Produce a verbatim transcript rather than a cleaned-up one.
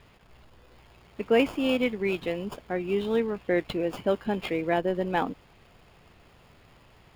The glaciated regions are usually referred to as hill country rather than mountain.